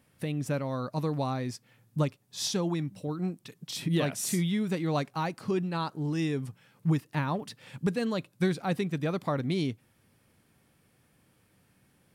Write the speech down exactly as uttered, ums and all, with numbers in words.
things that are otherwise like so important to yes. like to you that you're like, I could not live without. But then like there's, I think that the other part of me